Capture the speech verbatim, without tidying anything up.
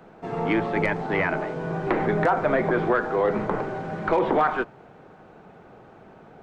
Use against the enemy. We've got to make this work, Gordon. Coast Watchers